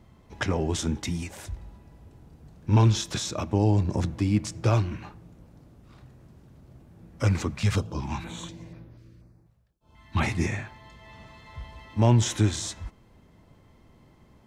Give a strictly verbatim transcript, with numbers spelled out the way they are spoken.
claws and teeth. Monsters are born of deeds done. Unforgivable ones. My dear, monsters